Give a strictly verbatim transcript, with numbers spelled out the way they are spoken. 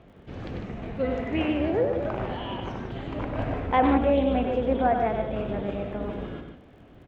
और मुझे मिर्ची भी बहुत ज़्यादा तेज़ लग रही है तो